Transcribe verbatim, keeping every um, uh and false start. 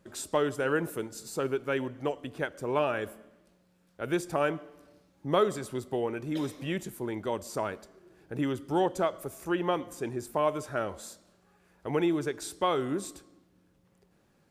expose their infants so that they would not be kept alive. At this time, Moses was born, and he was beautiful in God's sight, and he was brought up for three months in his father's house. And when he was exposed,